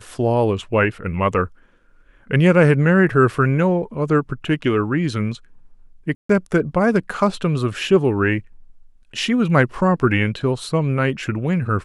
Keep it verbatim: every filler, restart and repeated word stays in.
flawless wife and mother, and yet I had married her for no other particular reasons, except that by the customs of chivalry, she was my property until some knight should win her